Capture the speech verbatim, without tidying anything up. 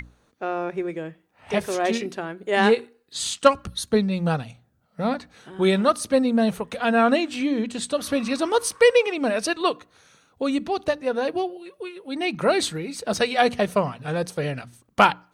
Oh, here we go. Declaration to, time. Yeah. yeah. Stop spending money. Right? Uh, we are not spending money for... And I need you to stop spending. She goes, I'm not spending any money. I said, look, well, you bought that the other day. Well, we, we, we need groceries. I say, yeah, okay, fine. No, that's fair enough. But